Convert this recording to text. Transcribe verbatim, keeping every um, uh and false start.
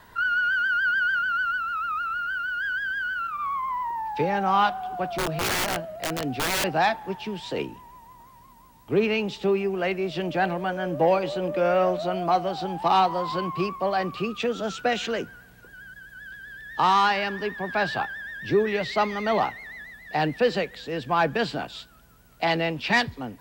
Fear not what you hear, and enjoy that which you see. Greetings to you, ladies and gentlemen, and boys and girls, and mothers and fathers, and people and teachers especially. I am the professor, Julius Sumner Miller, and physics is my business, and enchantment